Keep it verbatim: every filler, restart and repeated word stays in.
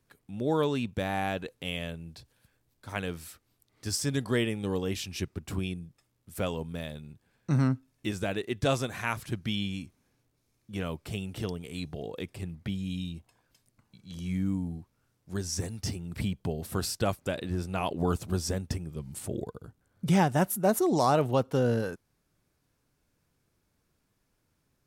morally bad and kind of disintegrating the relationship between fellow men mm-hmm. is that it, it doesn't have to be, you know, Cain killing Abel. It can be you resenting people for stuff that it is not worth resenting them for. Yeah, that's that's a lot of what the